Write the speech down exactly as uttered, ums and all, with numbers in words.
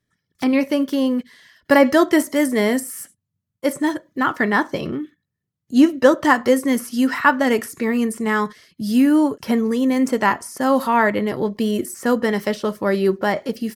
And you're thinking, but I built this business. It's not, not for nothing. You've built that business. You have that experience now. You can lean into that so hard and it will be so beneficial for you. But if you